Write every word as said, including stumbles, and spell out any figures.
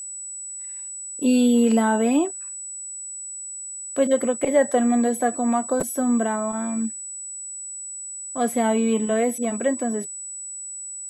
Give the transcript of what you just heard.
Y la B, pues yo creo que ya todo el mundo está como acostumbrado a, o sea, a vivir lo de siempre, entonces